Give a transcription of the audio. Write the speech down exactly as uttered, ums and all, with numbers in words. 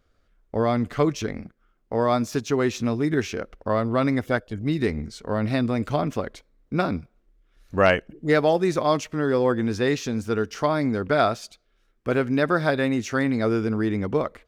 or on coaching, or on situational leadership, or on running effective meetings, or on handling conflict. None. Right. We have all these entrepreneurial organizations that are trying their best, but have never had any training other than reading a book.